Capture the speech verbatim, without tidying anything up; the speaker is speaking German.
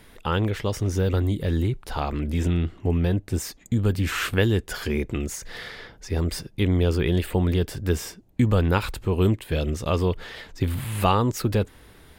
angeschlossen selber nie erlebt haben, diesen Moment des über die Schwelle Tretens. Sie haben es eben ja so ähnlich formuliert, des über Nacht berühmt werdens. Also Sie waren zu der